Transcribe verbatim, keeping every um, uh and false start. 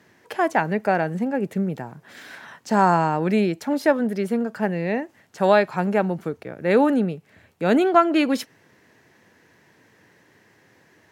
그렇게 하지 않을까라는 생각이 듭니다. 자, 우리 청취자분들이 생각하는 저와의 관계 한번 볼게요. 레오님이 연인 관계이고 싶